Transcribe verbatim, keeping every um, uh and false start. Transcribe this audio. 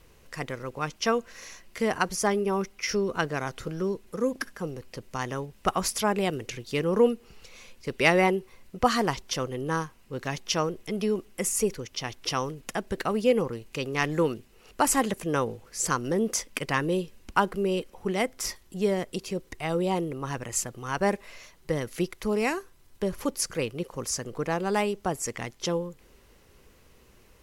ካደረጓቸው ከአብዛኛዎቹ አገራት ሁሉ ሩቅ ከምትባለው በአውስትራሊያ ምድር የኖሩም ኢትዮጵያውያን ባህላቸውንና ወጋቸውን እንዲሁም እሴቶቻቸውን ጠብቀው የኖሩ ይገኛሉ። ባሳለፍነው ሳምንት ቅዳሜ ጳጉሜ ሁለት የኢትዮጵያውያን ማህበረሰብ ማህበር በቪክቶሪያ በፉትስክሬ ኒኮልሰን ጎዳና ላይ ባዘጋጀው